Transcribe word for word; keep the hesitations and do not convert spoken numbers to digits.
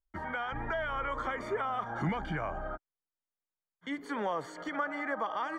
なんだよあの会社。クマキラ、いつもは隙間にいれば安